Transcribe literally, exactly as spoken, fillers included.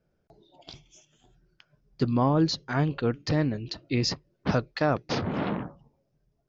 The mall's anchor tenant is Hagkaup.